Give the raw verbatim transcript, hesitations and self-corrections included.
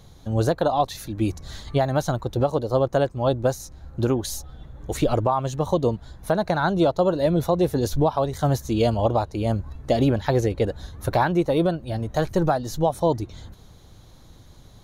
المذاكره اقعد في البيت. يعني مثلا كنت باخد يعتبر ثلاث مواد بس دروس وفي اربعه مش باخدهم، فانا كان عندي يعتبر الايام الفاضيه في الاسبوع حوالي خمس ايام او اربع ايام تقريبا، حاجه زي كده. فكان عندي تقريبا يعني ثلاث ارباع الاسبوع فاضي.